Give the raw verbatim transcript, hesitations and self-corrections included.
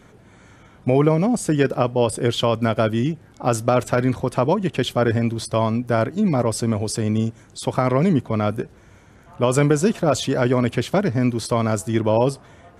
مولانا سید عباس ارشاد نقوی از برترین خطبای کشور هندوستان در این مراسم حسینی سخنرانی می کند. لازم به ذکر از شیعیان کشور هندوستان از دیرباز